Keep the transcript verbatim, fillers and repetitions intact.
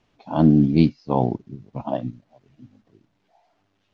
canfuddol yw'r rhain ar hyn o bryd.